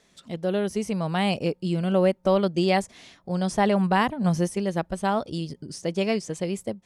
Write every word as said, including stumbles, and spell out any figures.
Es dolorosísimo, mae, y uno lo ve todos los días. Uno sale a un bar, no sé si les ha pasado, y usted llega y usted se viste